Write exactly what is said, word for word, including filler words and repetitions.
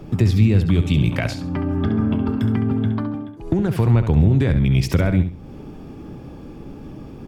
vías bioquímicas. Una forma común de administrar